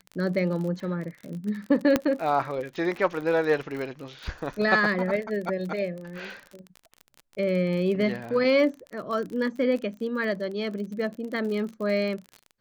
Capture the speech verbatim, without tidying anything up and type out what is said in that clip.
No tengo mucho margen. Ah, bueno, tienen que aprender a leer primero entonces. Claro, ese es el tema, ¿viste? Eh, y Ya. después, o- una serie que sí maratoneé de principio a fin también fue